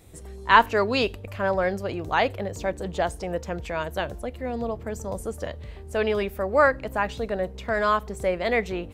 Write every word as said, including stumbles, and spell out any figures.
After a week, it kind of learns what you like and it starts adjusting the temperature on its own. It's like your own little personal assistant. So when you leave for work, it's actually going to turn off to save energy